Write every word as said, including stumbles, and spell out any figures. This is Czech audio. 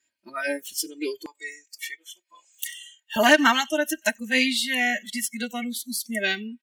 ale přece nám jde o to, aby to všechno šlapalo. Hele, mám na to recept takovej, že vždycky dotáhnu s úsměvem